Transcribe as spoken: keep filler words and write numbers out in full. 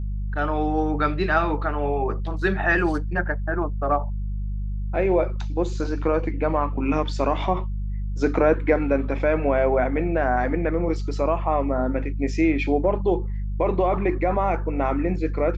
كانوا جامدين قوي، وكانوا التنظيم حلو والدنيا كانت حلوه الصراحه. ايوه بص، ذكريات الجامعه كلها بصراحه ذكريات جامده، انت فاهم، و- وعملنا عملنا ميموريز بصراحه ما, ما تتنسيش. وبرضه برضه قبل الجامعه كنا عاملين ذكريات